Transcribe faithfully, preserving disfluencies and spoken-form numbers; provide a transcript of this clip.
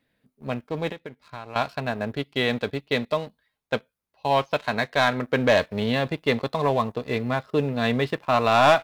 มันก็ไม่ได้เป็นภาระขนาดนั้นพี่เกม แต่พี่เกมต้อง แต่พอสถานการณ์มันเป็นแบบนี้อะ พี่เกมก็ต้องระวังตัวเองมากขึ้นไง ไม่ใช่ภาระ